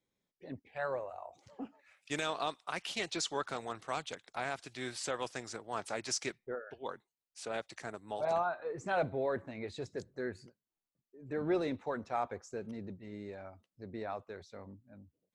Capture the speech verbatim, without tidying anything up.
in parallel? You know, um, I can't just work on one project. I have to do several things at once. I just get sure. bored. So I have to kind of multi. Well, it's not a bored thing. It's just that there's, they're really important topics that need to be, uh, to be out there. So, and